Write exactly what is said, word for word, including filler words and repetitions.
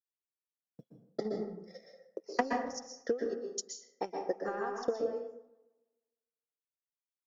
I was screeched as the cars raced.